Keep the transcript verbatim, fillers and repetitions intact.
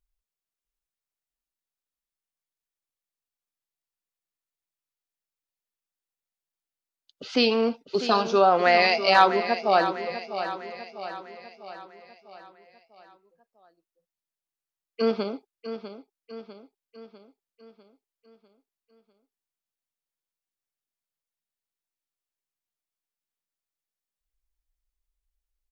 Sim, o São Sim, João o São é é João algo é é algo católico. católico. Uhum, uhum, uhum, uhum, uhum, uhum, uhum.